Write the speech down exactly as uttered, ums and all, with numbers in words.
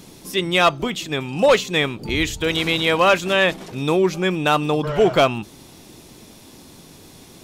необычным, мощным и, что не менее важно, нужным нам ноутбуком.